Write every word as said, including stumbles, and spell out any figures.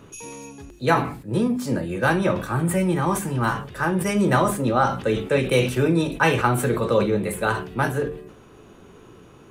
よん、認知の歪みを完全に直すには、完全に直すにはと言っといて急に相反することを言うんですが、まず、